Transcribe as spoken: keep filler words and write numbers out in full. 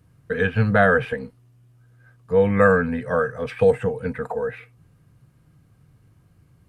is embarrassing. Go learn the art of social intercourse.